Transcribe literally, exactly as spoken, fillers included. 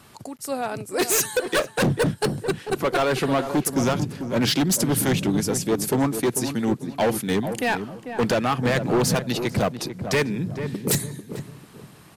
gut zu hören sind. Ich war gerade schon mal kurz gesagt, meine schlimmste Befürchtung ist, dass wir jetzt fünfundvierzig Minuten aufnehmen ja. und danach merken, oh, es hat nicht geklappt. Denn